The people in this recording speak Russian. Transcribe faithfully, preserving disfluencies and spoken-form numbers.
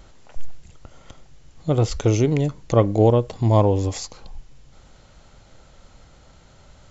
расскажи мне про город морозовск